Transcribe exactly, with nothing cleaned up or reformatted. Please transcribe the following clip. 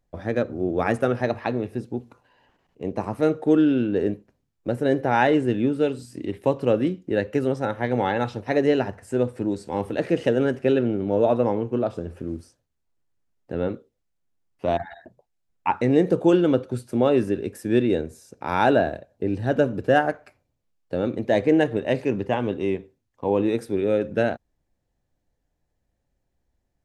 او حاجه وعايز تعمل حاجه بحجم الفيسبوك، انت حرفيا كل انت مثلا انت عايز اليوزرز الفتره دي يركزوا مثلا على حاجه معينه عشان الحاجه دي هي اللي هتكسبك فلوس. ما هو في الاخر خلينا نتكلم ان الموضوع ده معمول كله عشان الفلوس. تمام. فان انت كل ما تكستمايز الاكسبيرينس على الهدف بتاعك، تمام، انت اكنك من الاخر بتعمل ايه، هو اليو اكس والاي اي ده